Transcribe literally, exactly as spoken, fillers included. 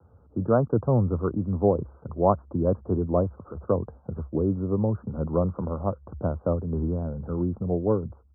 He drank the tones of her even voice and watched the agitated life of her throat as if waves of emotion had run from her heart to pass out into the air in her reasonable words.